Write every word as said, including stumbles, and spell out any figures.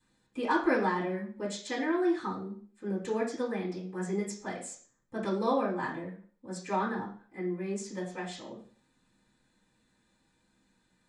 The upper ladder, which generally hung from the door to the landing, was in its place, but the lower ladder was drawn up and raised to the threshold.